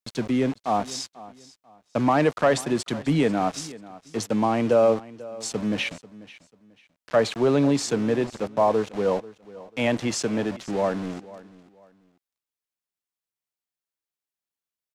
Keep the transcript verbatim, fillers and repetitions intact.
to be in us. The mind of Christ that is to be in us is the mind of submission. Christ willingly submitted to the Father's will, and he submitted to our need.